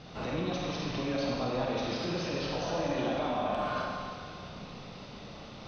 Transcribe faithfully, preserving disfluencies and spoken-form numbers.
De niñas prostituidas en Baleares, que ustedes se descojonen en la cama.